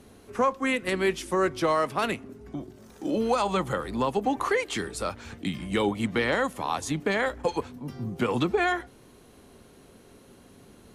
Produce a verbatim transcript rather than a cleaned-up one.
Appropriate image for a jar of honey. Well, they're very lovable creatures. Uh, Yogi Bear, Fozzie Bear, oh, Build-A-Bear.